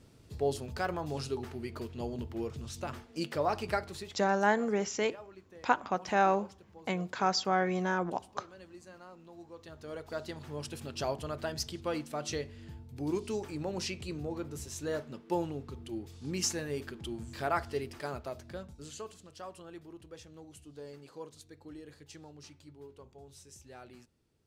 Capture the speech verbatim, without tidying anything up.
Ползвам карма, може да го повика отново на повърхността. И Калаки, както всички... Jalan Resik, Park Hotel and Casuarina Walk. Влиза една много готина теория, която имахме още в началото на таймскипа и това, че Боруто и Момошики могат да се слеят напълно като мислене и като характер и така нататък. Защото в началото, нали, Боруто беше много студен и хората спекулираха, че Момошики и Боруто напълно са се сляли.